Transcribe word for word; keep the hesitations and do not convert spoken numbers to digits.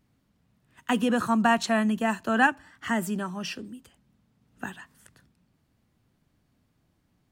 اگه بخوام بچه رو نگه دارم هزینه هاشون میده. و رفت.